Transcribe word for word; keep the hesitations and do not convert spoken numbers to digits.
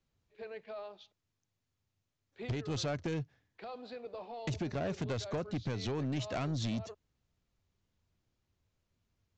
Petrus sagte, ich begreife, dass Gott die Person nicht ansieht,